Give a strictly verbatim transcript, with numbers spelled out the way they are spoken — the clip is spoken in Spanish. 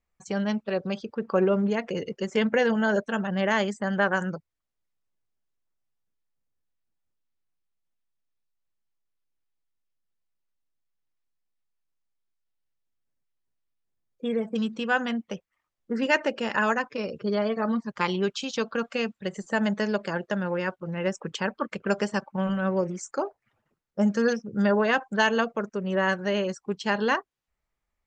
entre México y Colombia, que, que siempre de una u otra manera ahí se anda dando. Sí, definitivamente. Y fíjate que ahora que, que ya llegamos a Caliuchis, yo creo que precisamente es lo que ahorita me voy a poner a escuchar porque creo que sacó un nuevo disco. Entonces me voy a dar la oportunidad de escucharla